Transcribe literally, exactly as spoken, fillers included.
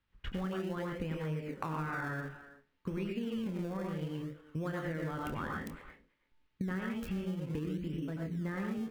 twenty-one families are grieving and mourning one of their loved ones. nineteen babies, like nine